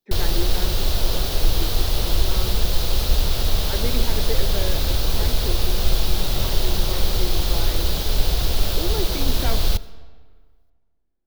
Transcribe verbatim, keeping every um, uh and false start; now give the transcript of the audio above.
to rally around each other and do things online. I really had a bit of a, a crisis in finding my routine by almost being self